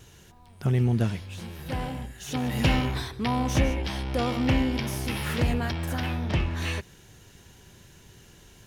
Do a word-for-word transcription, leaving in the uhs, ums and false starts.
dans les monts d'arrêt. Manger, dormir, souffler matin.